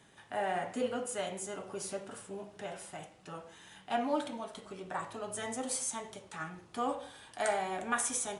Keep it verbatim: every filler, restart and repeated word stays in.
eh, dello zenzero questo è il profumo perfetto. È molto molto equilibrato, lo zenzero si sente tanto, eh, ma si sente